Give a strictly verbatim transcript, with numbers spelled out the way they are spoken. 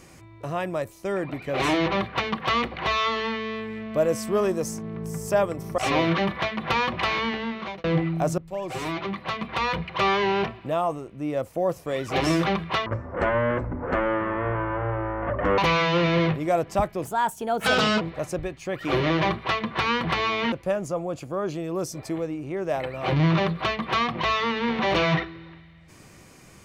behind my third because, but it's really the seventh fret, as opposed to now the, the uh, fourth phrase is, you got to tuck those last two notes in. That's a bit tricky. Depends on which version you listen to, whether you hear that or not.